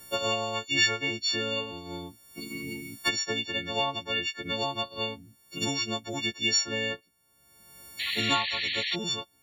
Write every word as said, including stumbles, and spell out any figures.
Пишите представителя Милана, болельщика Милана, нужно будет, если тоже